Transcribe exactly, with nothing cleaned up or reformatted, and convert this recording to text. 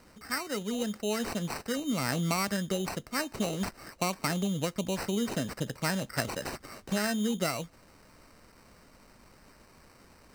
how to reinforce and streamline modern-day supply chains while finding workable solutions to the climate crisis. Karen, we go.